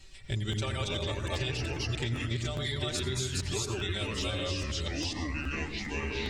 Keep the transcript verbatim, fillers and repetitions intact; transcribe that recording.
And you've been talking about the Can you tell me why students